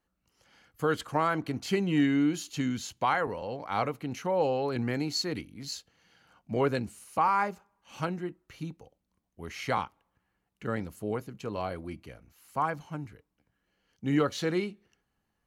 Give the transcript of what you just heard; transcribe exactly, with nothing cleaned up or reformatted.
First, crime continues to spiral out of control in many cities. More than five hundred people were shot during the fourth of July weekend. five hundred. New York City,